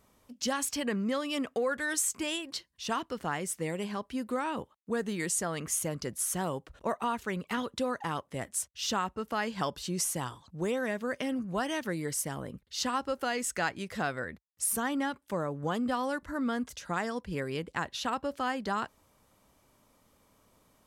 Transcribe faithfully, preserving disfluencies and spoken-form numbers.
Just hit a million orders stage? Shopify's there to help you grow. Whether you're selling scented soap or offering outdoor outfits, Shopify helps you sell. Wherever and whatever you're selling, Shopify's got you covered. Sign up for a one dollar per month trial period at shopify dot com.